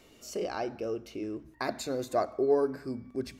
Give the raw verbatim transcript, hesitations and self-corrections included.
say I go to atenos dot org, who which